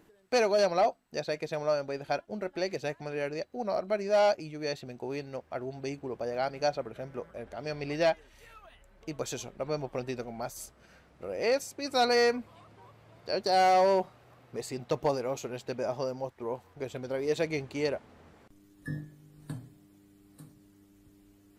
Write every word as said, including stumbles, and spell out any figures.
Pero que haya molado, ya sabéis que si ha molado me podéis dejar un replay, que sabéis que me daría una barbaridad. Y yo voy a ver si me encomiendo algún vehículo para llegar a mi casa, por ejemplo, el camión militar. Y pues eso, nos vemos prontito con más Respízale. Chao, chao. Me siento poderoso en este pedazo de monstruo. Que se me atraviesa quien quiera.